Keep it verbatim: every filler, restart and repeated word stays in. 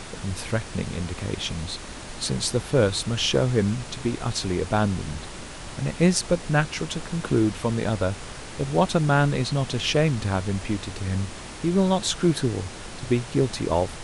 and threatening indications, since the first must show him to be utterly abandoned, and it is but natural to conclude from the other that what a man is not ashamed to have imputed to him, he will not scruple to be guilty of